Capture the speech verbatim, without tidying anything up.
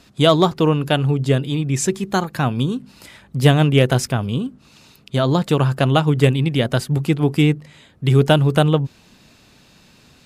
Ya Allah, turunkan hujan ini di sekitar kami, jangan di atas kami. Ya Allah, curahkanlah hujan ini di atas bukit-bukit, di hutan-hutan lebat.